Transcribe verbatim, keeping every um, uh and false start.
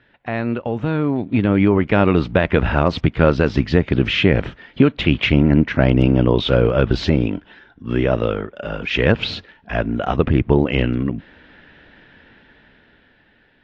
And although, you know, you're regarded as back of house because as executive chef, you're teaching and training and also overseeing the other uh, chefs and other people in